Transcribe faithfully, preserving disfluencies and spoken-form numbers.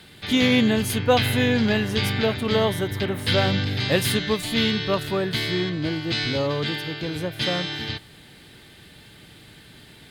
Elles se parfument, elles explorent tous leurs attraits de femmes. Elles se peaufinent, parfois elles fument, elles déplorent des traits qu'elles affament.